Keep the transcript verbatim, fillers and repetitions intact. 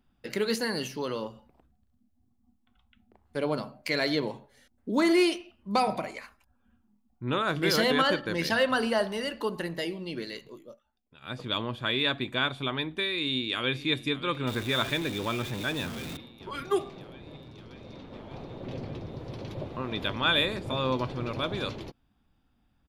Creo que está en el suelo. Pero bueno, que la llevo. Willy, vamos para allá. No las veo, me sabe, mal, me sabe mal ir al Nether con treinta y un niveles. Uy, va. Nada, si vamos ahí a picar solamente y a ver si es cierto lo que nos decía la gente, que igual nos engaña. ¡No! Bueno, ni tan mal, ¿eh? He estado más o menos rápido.